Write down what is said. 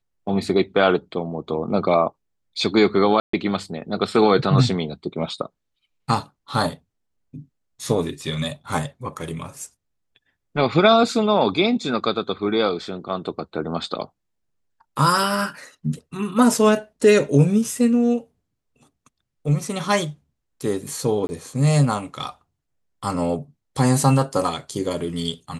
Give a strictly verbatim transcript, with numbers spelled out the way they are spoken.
お店がいっぱいあると思うと、なんか、食欲が湧いてきますね。なんかすごい楽はい。しみになってきました。あ、はい。そうですよね。はい。わかります。なんかフランスの現地の方と触れ合う瞬間とかってありました？ああ、まあそうやってお店の、お店に入ってそうですね。なんか、あの、パン屋さんだったら気軽に、あ